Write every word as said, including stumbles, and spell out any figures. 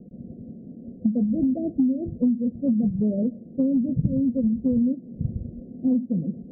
The book that most interested the boy found the change of the famous alchemist.